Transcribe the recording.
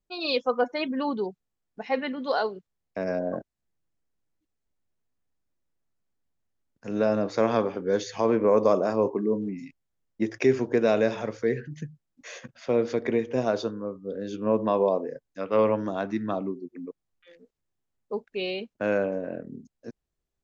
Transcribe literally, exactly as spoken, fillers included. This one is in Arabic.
إيه، فكرتني بلودو. بحب لودو قوي. آه لا، انا بصراحه ما بحبهاش. صحابي بيقعدوا على القهوه كلهم ي- يتكيفوا كده عليها حرفيا. ف- فكرهتها عشان ما ب- مش بنقعد مع بعض، يعني يعتبر هم قاعدين مع لودو كلهم. اوكي. آه